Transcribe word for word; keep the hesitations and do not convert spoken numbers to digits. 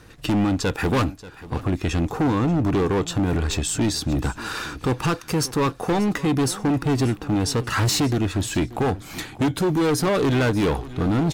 긴 문자 백 원, 어플리케이션 콩은 무료로 참여를 하실 수 있습니다. 또 팟캐스트와 콩 케이비에스 홈페이지를 통해서 다시 들으실 수 있고 유튜브에서 일라디오 또는